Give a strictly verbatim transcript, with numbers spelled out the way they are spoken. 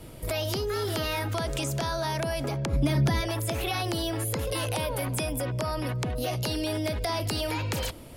Таяние, фотки с полароида на память сохраним. И этот день запомню я именно таким.